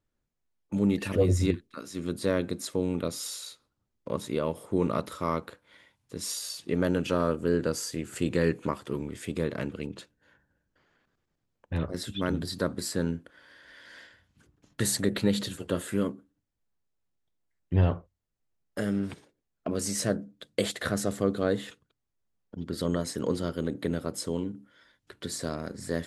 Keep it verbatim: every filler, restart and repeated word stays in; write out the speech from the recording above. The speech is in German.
Ich glaube, monetarisiert. Sie wird sehr gezwungen, dass aus ihr auch hohen Ertrag, dass ihr Manager will, dass sie viel Geld macht, irgendwie viel Geld einbringt. ja, Weißt du, ich meine, dass stimmt. sie da ein bisschen, bisschen geknechtet wird dafür. Ja, Ähm, aber sie ist halt echt krass erfolgreich. Und besonders in unserer Generation gibt es ja sehr